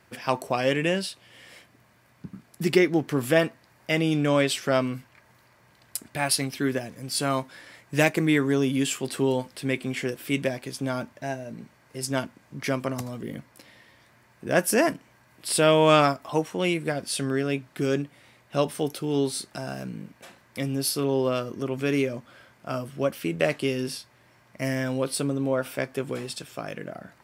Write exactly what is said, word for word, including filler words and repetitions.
how quiet it is. The gate will prevent any noise from passing through that, and so that can be a really useful tool to making sure that feedback is not um, is not jumping all over you. That's it. So uh, hopefully you've got some really good, helpful tools um, in this little uh, little video of what feedback is and what some of the more effective ways to fight it are.